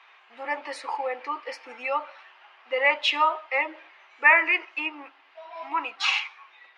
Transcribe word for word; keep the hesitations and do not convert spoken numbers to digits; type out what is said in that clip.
Durante su juventud estudió Derecho en Berlín y Múnich.